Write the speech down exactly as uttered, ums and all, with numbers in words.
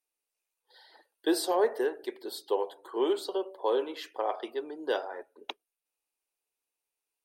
Bis heute gibt es dort größere polnischsprachige Minderheiten.